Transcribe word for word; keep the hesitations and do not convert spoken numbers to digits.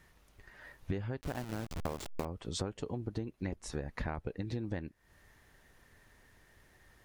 Wer heute ein neues Haus baut, sollte unbedingt Netzwerkkabel in den Wänden